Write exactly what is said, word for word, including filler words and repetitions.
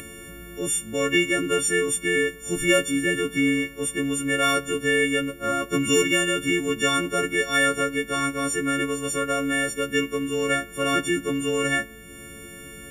उस बॉडी के अंदर से उसके खुफिया चीजें जो थी, उसके मुजमिरात जो थे या कमजोरियां जो थी, वो जान करके आया था कि कहाँ कहाँ से मैंने वसवसा डालना है, इसका दिल कमजोर है, फलां चीज कमजोर है।